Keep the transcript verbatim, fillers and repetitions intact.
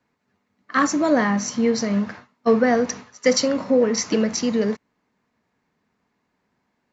As well as using a welt, stitching holds the material